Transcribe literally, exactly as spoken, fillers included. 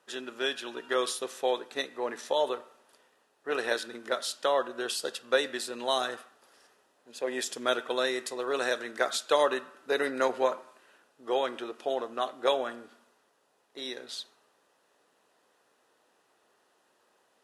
individual that goes so far that can't go any farther really hasn't even got started. They're such babies in life and so used to medical aid till they really haven't even got started. They don't even know what going to the point of not going is.